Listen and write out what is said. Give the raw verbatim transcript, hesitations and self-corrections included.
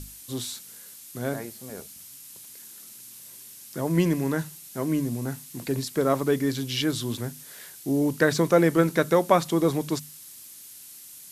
né? É isso mesmo. É o mínimo, né? É o mínimo, né? O que a gente esperava da igreja de Jesus, né? O Terção tá lembrando que até o pastor das motocicletas